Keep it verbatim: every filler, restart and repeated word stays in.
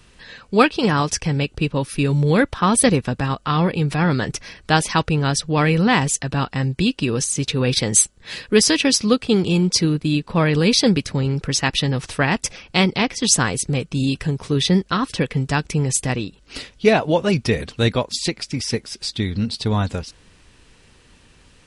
Working out can make people feel more positive about our environment, thus helping us worry less about ambiguous situations. Researchers looking into the correlation between perception of threat and exercise made the conclusion after conducting a study. Yeah, what they did, they got sixty-six students to either